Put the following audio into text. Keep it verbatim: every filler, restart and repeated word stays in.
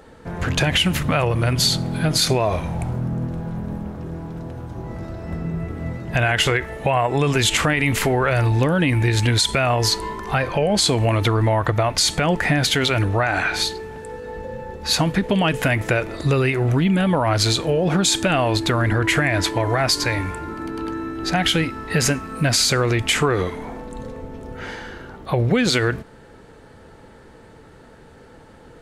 protection from elements, and slow. And actually, while Lily's training for and learning these new spells, I also wanted to remark about spellcasters and Rast. Some people might think that Lily rememorizes all her spells during her trance while resting. This actually isn't necessarily true. A wizard